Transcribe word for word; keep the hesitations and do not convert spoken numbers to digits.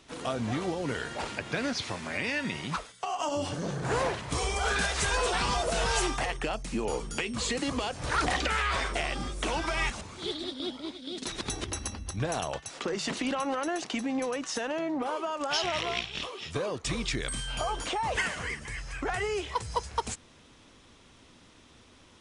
A new owner. A dentist from Miami? Uh-oh. Pack up your big city butt and go back. Now, place your feet on runners, keeping your weight centered, blah, blah, blah, blah, blah. They'll teach him. Okay. Ready?